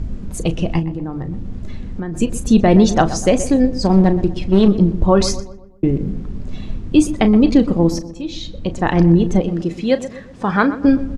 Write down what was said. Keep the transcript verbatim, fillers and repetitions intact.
Ecke eingenommen. Man sitzt hierbei nicht auf Sesseln, sondern bequem in Polsterstühlen. Ist ein mittelgroßer Tisch, etwa ein Meter im Geviert, vorhanden,